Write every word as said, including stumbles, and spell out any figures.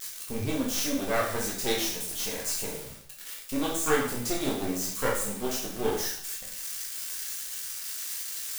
When he would shoot without hesitation as the chance came. He looked for him continually as he crept from bush to bush.